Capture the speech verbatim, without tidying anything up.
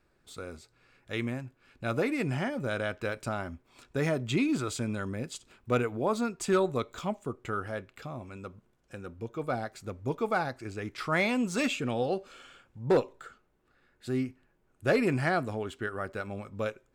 says. Amen. Now, they didn't have that at that time. They had Jesus in their midst, but it wasn't till the Comforter had come in the in the book of Acts. The book of Acts is a transitional book. See, they didn't have the Holy Spirit right that moment, but